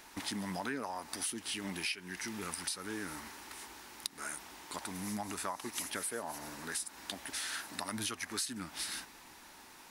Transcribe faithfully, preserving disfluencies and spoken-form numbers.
Qui m'ont demandé, alors pour ceux qui ont des chaînes YouTube, vous le savez, euh, bah, quand on nous demande de faire un truc, tant qu'à faire, on laisse, tant que, dans la mesure du possible,